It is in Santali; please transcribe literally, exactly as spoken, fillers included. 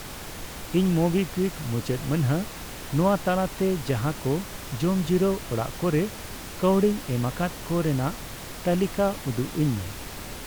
ᱤᱧ ᱢᱳᱵᱤᱠᱣᱤᱠ ᱢᱩᱪᱟᱹᱫ ᱢᱟᱹᱱᱦᱟᱹ ᱱᱚᱣᱟ ᱛᱟᱞᱟᱛᱮ ᱡᱟᱦᱟᱸᱠᱚ ᱡᱚᱢᱡᱤᱨᱟᱹᱣ ᱚᱲᱟᱜ ᱠᱚᱨᱮ ᱠᱟᱹᱣᱰᱤᱧ ᱮᱢᱟᱠᱟᱫ ᱠᱚ ᱨᱮᱱᱟᱜ ᱛᱟᱹᱞᱤᱠᱟ ᱩᱫᱩᱜᱟᱹᱧ ᱢᱮ ᱾